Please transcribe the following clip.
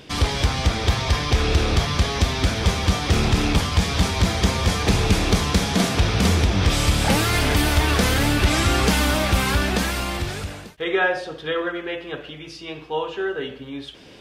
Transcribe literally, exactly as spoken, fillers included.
Hey guys, so today we're going to be making a P V C enclosure that you can use